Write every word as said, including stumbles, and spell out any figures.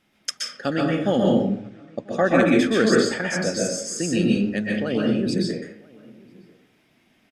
Coming home, a party of tourists passed us, singing and playing music.